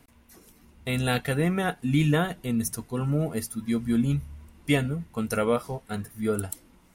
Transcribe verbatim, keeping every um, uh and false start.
En la Academia Lila en Estocolmo estudió violín, piano, contrabajo and viola.